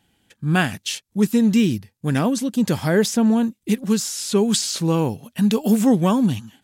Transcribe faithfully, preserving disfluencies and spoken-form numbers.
Match with Indeed. When I was looking to hire someone, it was so slow and overwhelming.